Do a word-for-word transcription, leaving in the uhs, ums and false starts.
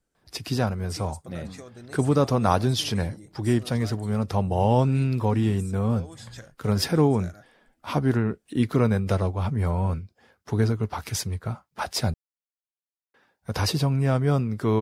지키지 않으면서 네. 그보다 더 낮은 수준의 북의 입장에서 보면 더 먼 거리에 있는 그런 새로운 합의를 이끌어낸다라고 하면 북에서 그걸 받겠습니까? 받지 않죠. 다시 정리하면 그